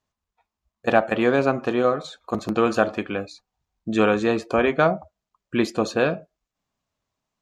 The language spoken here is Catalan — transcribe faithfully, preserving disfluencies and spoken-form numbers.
Per a períodes anteriors, consulteu els articles: Geologia històrica, Plistocè.